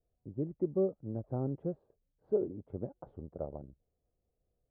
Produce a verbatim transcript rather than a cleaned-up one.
ییٚلہِ تہِ بہٕ نژان چھَس سٲری چھِ مےٚ اَسُن تراوان